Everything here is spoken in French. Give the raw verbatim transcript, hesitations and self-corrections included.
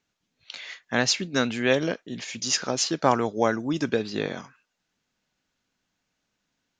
À la suite d'un duel, il fut disgracié par le roi Louis de Bavière.